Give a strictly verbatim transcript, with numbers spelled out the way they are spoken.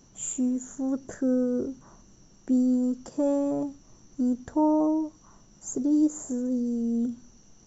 Shift B K 伊托 三四一